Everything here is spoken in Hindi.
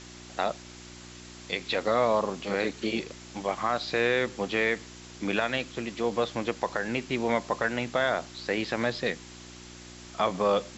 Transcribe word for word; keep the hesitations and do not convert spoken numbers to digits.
था एक जगह, और जो है कि वहां से मुझे मिला नहीं। एक्चुअली जो बस मुझे पकड़नी थी वो मैं पकड़ नहीं पाया सही समय से। अब